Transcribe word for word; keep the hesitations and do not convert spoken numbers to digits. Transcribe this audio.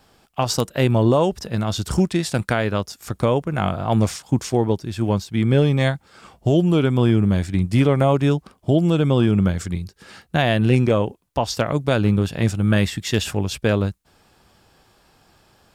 Als dat eenmaal loopt en als het goed is, dan kan je dat verkopen. Nou, een ander goed voorbeeld is Who Wants to be a Millionaire. Honderden miljoenen mee verdiend. Deal or No Deal, honderden miljoenen mee verdiend. Nou ja, en Lingo past daar ook bij. Lingo is een van de meest succesvolle spellen